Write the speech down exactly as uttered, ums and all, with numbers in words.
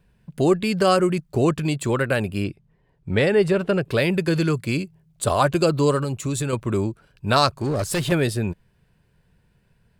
పోటీదారుడి కోటుని చూడటానికి మేనేజర్ తన క్లయింట్ గదిలోకి చాటుగా దూరడం చూసినప్పుడు నాకు అసహ్యమేసింది.